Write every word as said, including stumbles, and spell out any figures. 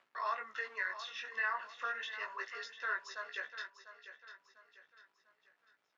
Autumn Vineyards should now have furnished him with his third subject.